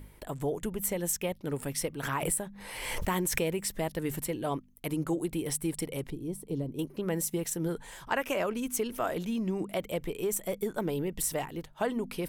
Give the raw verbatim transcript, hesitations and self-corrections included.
og hvor du betaler skat, når du for eksempel rejser. Der er en skatteekspert, der vil fortælle om, at det er en god idé at stifte et A P S eller en enkeltmandsvirksomhed. Og der kan jeg jo lige tilføje lige nu, at A P S er eddermame besværligt. Hold nu kæft.